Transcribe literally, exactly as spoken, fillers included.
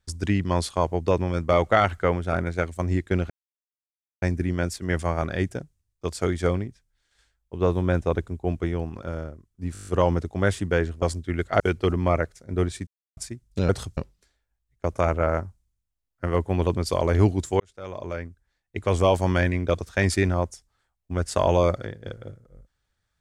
drie manschappen op dat moment bij elkaar gekomen zijn en zeggen van hier kunnen geen drie mensen meer van gaan eten. Dat sowieso niet. Op dat moment had ik een compagnon uh, die vooral met de commercie bezig was, natuurlijk uit door de markt en door de situatie. Ja. Uitgep- ik had daar, uh, en we konden dat met z'n allen heel goed voorstellen, alleen ik was wel van mening dat het geen zin had om met z'n allen uh,